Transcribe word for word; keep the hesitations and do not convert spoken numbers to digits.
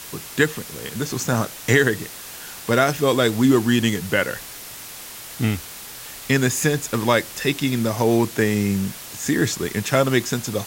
or differently. And this will sound arrogant, but I felt like we were reading it better. Mm. In the sense of like taking the whole thing seriously and trying to make sense of the